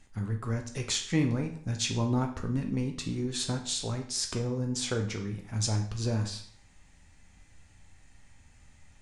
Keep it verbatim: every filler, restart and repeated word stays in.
I regret extremely that you will not permit me to use such slight skill in surgery as I possess.